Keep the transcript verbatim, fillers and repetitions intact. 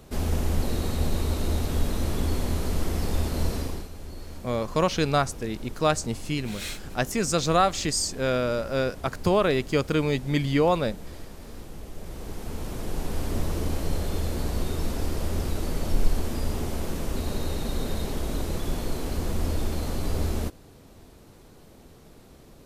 Хороший настрій і класні фільми. А ці зажравшись е, е, актори, які отримують мільйони.